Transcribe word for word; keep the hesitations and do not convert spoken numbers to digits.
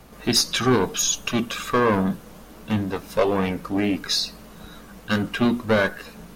His troops stood firm in the following weeks, and took back